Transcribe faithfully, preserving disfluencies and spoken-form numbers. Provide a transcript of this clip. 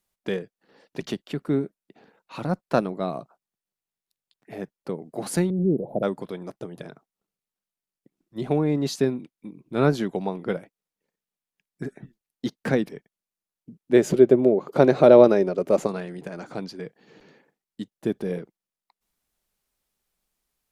て、で、結局、払ったのが、えっと、ごせんユーロ払うことになったみたいな。日本円にしてんななじゅうごまんぐらい。でいっかいで。で、それでもう金払わないなら出さないみたいな感じで言ってて、